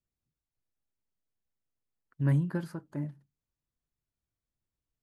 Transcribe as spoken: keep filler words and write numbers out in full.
नहीं कर सकते हैं।